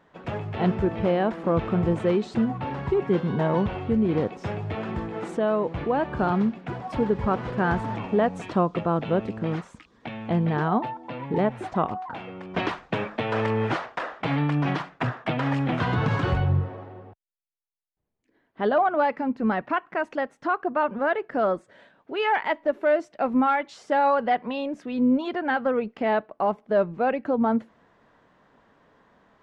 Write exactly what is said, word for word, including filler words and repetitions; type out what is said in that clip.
and prepare for a conversation you didn't know you needed. So, welcome to the podcast Let's Talk About Verticals. And now, let's talk. Hello and welcome to my podcast Let's Talk About Verticals. We are at the first of March, so that means we need another recap of the vertical month